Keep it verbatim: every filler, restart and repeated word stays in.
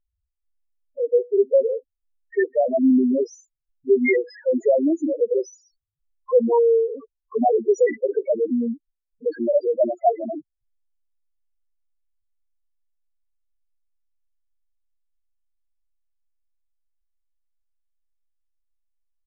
que estaban niños de diez, once años, y nosotros como, como adultos ahí, porque también los embarazos van a fallar, ¿no?